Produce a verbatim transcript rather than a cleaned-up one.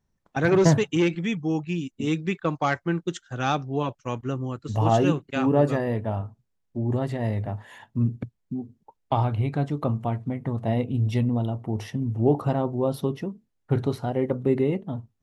और अगर उसमें एक भी बोगी, एक भी कंपार्टमेंट कुछ खराब हुआ, प्रॉब्लम हुआ, तो सोच रहे भाई हो क्या पूरा होगा। जाएगा, पूरा जाएगा। म- म- आगे का जो कंपार्टमेंट होता है इंजन वाला पोर्शन, वो खराब हुआ सोचो, फिर तो सारे डब्बे गए ना।